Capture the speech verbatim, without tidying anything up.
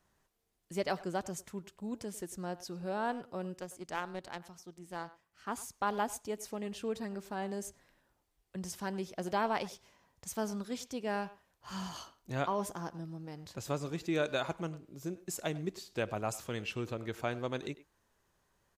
sie hat auch gesagt, das tut gut, das jetzt mal zu hören und dass ihr damit einfach so dieser Hassballast jetzt von den Schultern gefallen ist. Und das fand ich, also da war ich, das war so ein richtiger oh, ja, Ausatmen-Moment. Das war so ein richtiger, da hat man, sind, ist einem mit der Ballast von den Schultern gefallen, weil man